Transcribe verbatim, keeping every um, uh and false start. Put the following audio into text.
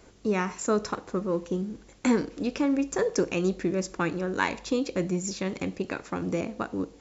ya so thought provoking you can return to any previous point in your life change a decision and pick up from there what would